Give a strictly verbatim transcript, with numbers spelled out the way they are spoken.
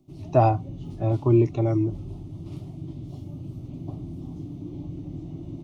بتاع آه، كل الكلام ده.